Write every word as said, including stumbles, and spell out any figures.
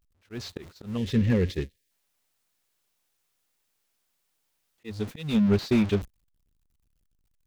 characteristics are not inherited. His opinion received a